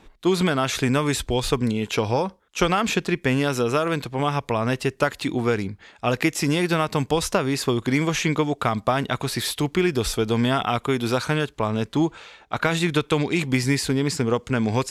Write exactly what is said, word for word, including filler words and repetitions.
Tu sme našli nový spôsob niečoho, čo nám šetrí peniaze a zároveň to pomáha planete, tak ti uverím. Ale keď si niekto na tom postaví svoju greenwashingovú kampaň, ako si vstúpili do svedomia a ako idú zachraňovať planetu a každý, kto tomu ich biznisu, nemyslím ropnému, hoci